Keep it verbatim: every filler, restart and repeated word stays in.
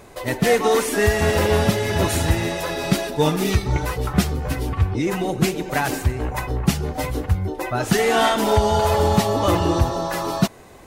É ter você, você comigo e morrer de prazer, fazer amor, amor.